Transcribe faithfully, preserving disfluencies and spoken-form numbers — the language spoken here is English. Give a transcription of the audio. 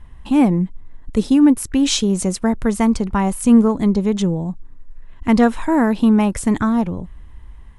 him, the human species is represented by a single individual, and of her he makes an idol.